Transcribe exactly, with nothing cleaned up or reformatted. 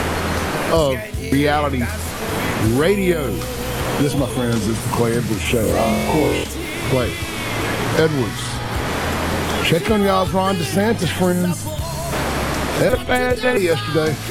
of reality radio. This, my friends, is the Clay Edwards Show. I'm, of course, Clay Edwards. Check on y'all's Ron DeSantis friends. They had a bad day yesterday.